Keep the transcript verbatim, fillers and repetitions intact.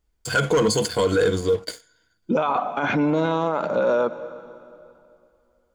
صاحبكم ولا سطح ولا ايه بالظبط؟ لا احنا آه،